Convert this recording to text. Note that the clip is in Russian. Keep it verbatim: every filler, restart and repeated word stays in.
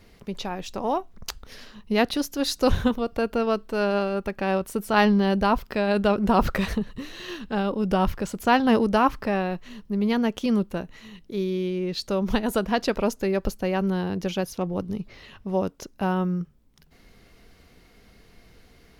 отмечаю, что о, я чувствую, что вот это вот э, такая вот социальная давка, дав, давка, э, удавка, социальная удавка на меня накинута, и что моя задача просто ее постоянно держать свободной. Вот. Эм.